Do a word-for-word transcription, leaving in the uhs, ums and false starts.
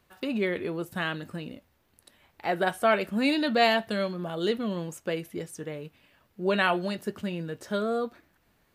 figured it was time to clean it. As I started cleaning the bathroom in my living room space yesterday, when I went to clean the tub,